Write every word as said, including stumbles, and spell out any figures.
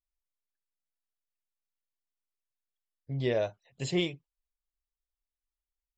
Yeah. Does he?